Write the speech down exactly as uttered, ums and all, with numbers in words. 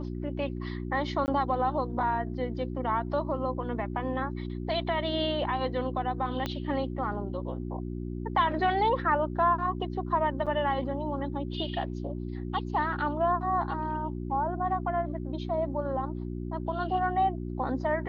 সাংস্কৃতিক আহ, সন্ধ্যা বলা হোক বা যে যে একটু রাতও হলো কোনো ব্যাপার না, তো এটারই আয়োজন করা বা আমরা সেখানে একটু আনন্দ করবো। তার জন্যই হালকা কিছু খাবার দাবারের আয়োজনই মনে হয় ঠিক আছে। আচ্ছা, আমরা আহ হল ভাড়া করার বিষয়ে বললাম, আহ, কোনো ধরনের কনসার্ট